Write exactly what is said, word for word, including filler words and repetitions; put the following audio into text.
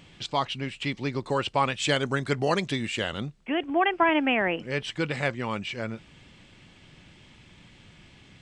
Fox News Chief Legal Correspondent Shannon Bream. Good morning to you, Shannon. Good morning, Brian and Mary. It's good to have you on, Shannon.